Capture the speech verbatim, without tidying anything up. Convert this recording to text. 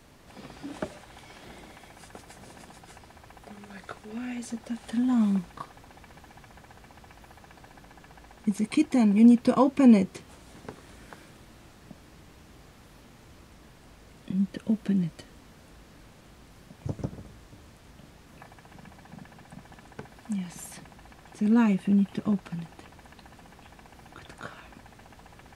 Like, why is it that long? It's a kitten. You need to open it. You need to open it. Yes, it's alive. You need to open it.